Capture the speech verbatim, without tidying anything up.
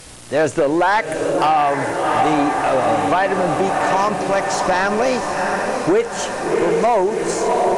There's the lack of the uh, vitamin B complex family, which promotes